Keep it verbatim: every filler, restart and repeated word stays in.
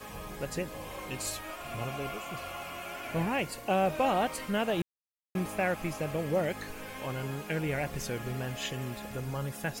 that's it. It's none of their business. Alright, uh, but now that you have therapies that don't work, on an earlier episode we mentioned the manifesto